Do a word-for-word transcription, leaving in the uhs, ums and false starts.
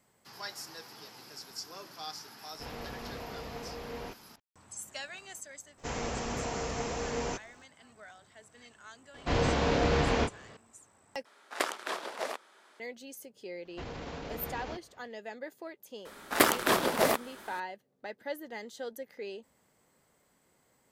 quite significant because of its low cost and positive energetic balance. Discovering a source of energy for the environment and world has been an ongoing pursuit for times. Energy security, established on November fourteenth, nineteen seventy-five by Presidential Decree